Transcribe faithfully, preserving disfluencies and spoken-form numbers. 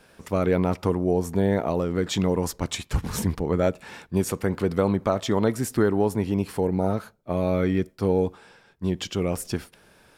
tvária na to rôzne, ale väčšinou rozpačí, to musím povedať. Mne sa ten kvet veľmi páči. On existuje v rôznych iných formách. A je to niečo, čo rastie v